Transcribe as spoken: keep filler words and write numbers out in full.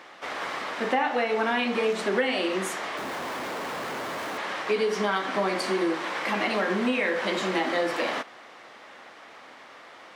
But that way, when I engage the reins, it is not going to come anywhere near pinching that noseband.